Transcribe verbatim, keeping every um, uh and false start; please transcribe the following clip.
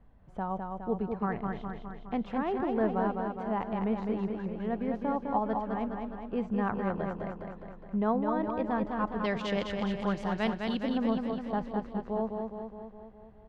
will be tarnished. And trying to live up to that image that you painted of yourself all the time is not realistic. No one is on top of their shit twenty-four seven. Even the most successful people